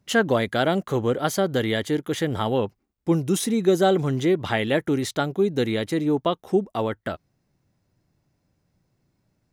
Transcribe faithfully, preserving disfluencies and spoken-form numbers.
च्या गोंयकारांक खबर आसा दर्याचेर कशें न्हांवप, पूण दुसरी गजाल म्हणजे भायल्या टुरिस्टांकूय दर्याचेर येवपाक खूब आवडटा.